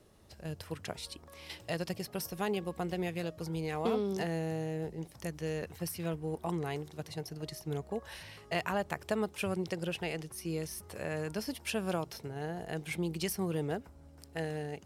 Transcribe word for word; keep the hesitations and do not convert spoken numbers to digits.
twórczości. To takie sprostowanie, bo pandemia wiele pozmieniała. Mm. Wtedy festiwal był online w dwa tysiące dwudziestym roku, ale tak, temat przewodni tegorocznej edycji jest dosyć przewrotny. Brzmi: gdzie są Rymy?